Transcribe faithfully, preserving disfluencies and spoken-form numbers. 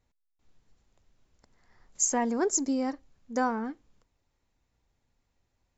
салют сбер да